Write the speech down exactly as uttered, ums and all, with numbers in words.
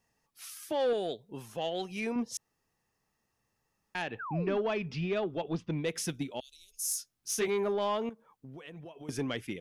full volume. I had no idea what was the mix of the audience singing along and what was in my theater.